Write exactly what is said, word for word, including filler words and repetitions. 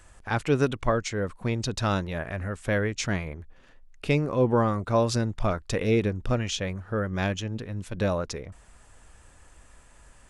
After the departure of Queen Titania and her fairy train, King Oberon calls in Puck to aid in punishing her imagined infidelity.